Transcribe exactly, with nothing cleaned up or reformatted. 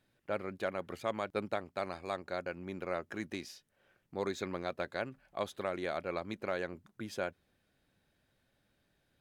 dan rencana bersama tentang tanah langka dan mineral kritis. Morrison mengatakan Australia adalah mitra yang bisa